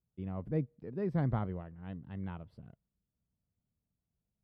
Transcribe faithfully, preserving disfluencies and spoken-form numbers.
You know, if they if they sign Bobby Wagner, I'm I'm not upset.